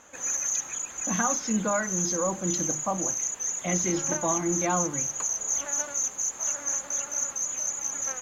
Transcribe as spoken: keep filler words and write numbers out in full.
The house and gardens are open to the public, as is the barn gallery.